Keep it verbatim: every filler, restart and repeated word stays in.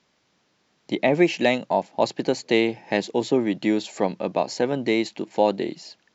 the average length of hospital stay has also reduced from about seven days to four days